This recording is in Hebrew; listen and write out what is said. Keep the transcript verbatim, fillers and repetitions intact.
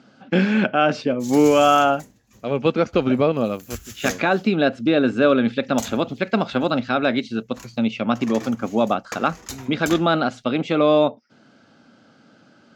השבוע. אבל פודקאסט טוב, דיברנו עליו. שקלתי אם להצביע לזה או למפלגת המחשבות. מפלגת המחשבות, אני חייב להגיד שזה פודקאסט שאני שמעתי באופן קבוע בהתחלה. מיכה גודמן, הספרים שלו